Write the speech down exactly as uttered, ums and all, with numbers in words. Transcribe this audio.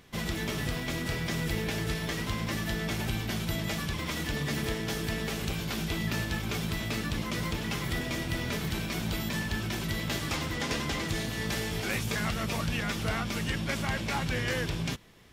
Lichtjahre von dir entfernt begibt es ein Planet.